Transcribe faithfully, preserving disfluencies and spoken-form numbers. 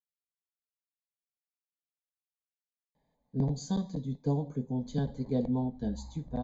L'enceinte du temple contient également un stupa.